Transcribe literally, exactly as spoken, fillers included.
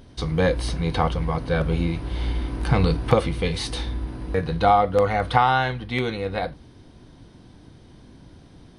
some bets, and he talked to him about that, but he kind of looked puffy faced. The dog don't have time to do any of that